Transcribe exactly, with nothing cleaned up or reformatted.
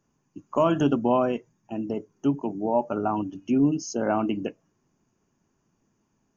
He called to the boy, and they took a walk along the dunes surrounding the